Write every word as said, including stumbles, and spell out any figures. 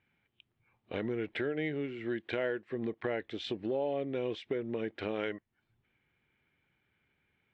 I'm an attorney who's retired from the practice of law and now spend my time